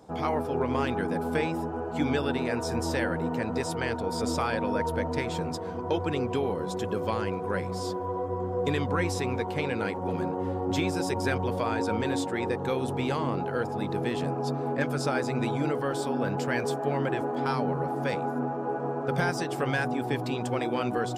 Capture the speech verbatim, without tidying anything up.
Powerful reminder that faith, humility, and sincerity can dismantle societal expectations, opening doors to divine grace. In embracing the Canaanite woman, Jesus exemplifies a ministry that goes beyond earthly divisions, emphasizing the universal and transformative power of faith. The passage from Matthew fifteen twenty-one, verse